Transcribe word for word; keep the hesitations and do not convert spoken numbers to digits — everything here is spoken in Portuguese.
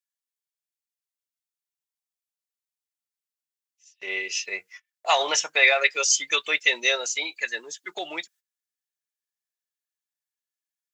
Sei, sei. Ah, um nessa pegada que eu sigo, que eu tô entendendo, assim, quer dizer, não explicou muito.